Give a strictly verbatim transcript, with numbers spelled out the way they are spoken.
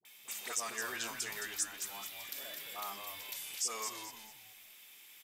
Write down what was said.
Because on your original tune, you were just using one. Um, so